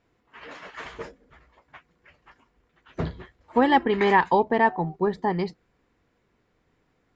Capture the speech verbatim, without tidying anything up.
Fue la primera ópera compuesta en este